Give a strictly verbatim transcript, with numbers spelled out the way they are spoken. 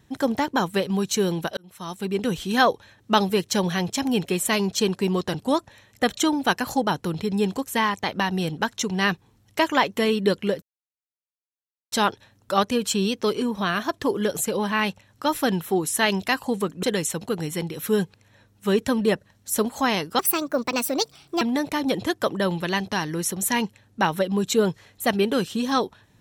công tác bảo vệ môi trường và ứng phó với biến đổi khí hậu bằng việc trồng hàng trăm nghìn cây xanh trên quy mô toàn quốc, tập trung vào các khu bảo tồn thiên nhiên quốc gia tại ba miền Bắc Trung Nam. Các loại cây được lựa chọn có tiêu chí tối ưu hóa hấp thụ lượng xê o hai, góp phần phủ xanh các khu vực cho đời sống của người dân địa phương. Với thông điệp sống khỏe góp xanh cùng Panasonic nhằm nâng cao nhận thức cộng đồng và lan tỏa lối sống xanh, bảo vệ môi trường, giảm biến đổi khí hậu,